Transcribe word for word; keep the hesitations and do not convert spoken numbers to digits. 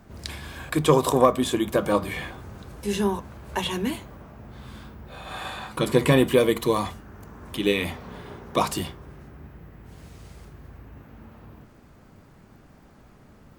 Que tu retrouveras plus celui que t'as perdu. Du genre, à jamais? Quand quelqu'un n'est plus avec toi, qu'il est parti.